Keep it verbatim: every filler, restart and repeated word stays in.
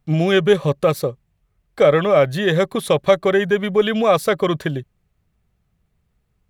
ମୁଁ ଏବେ ହତାଶ, କାରଣ ଆଜି ଏହାକୁ ସଫା କରେଇଦେବି ବୋଲି ମୁଁ ଆଶା କରୁଥିଲି।